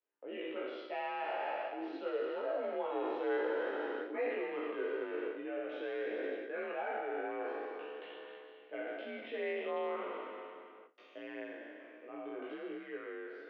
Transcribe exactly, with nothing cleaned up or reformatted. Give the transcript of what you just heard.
Or you put staff, insert, whatever you want to insert, make it look different, you know what I'm saying? Then what I did was, got the keychains on, and what I'm going to do here is,